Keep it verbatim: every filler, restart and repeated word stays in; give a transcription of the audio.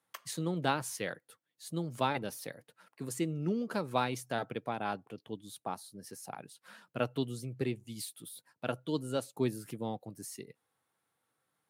Isso não dá certo. Isso não vai dar certo, porque você nunca vai estar preparado para todos os passos necessários, para todos os imprevistos, para todas as coisas que vão acontecer.